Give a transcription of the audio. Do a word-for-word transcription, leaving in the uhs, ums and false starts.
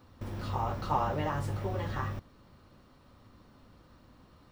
ขอขอเวลาสักครู่นะคะ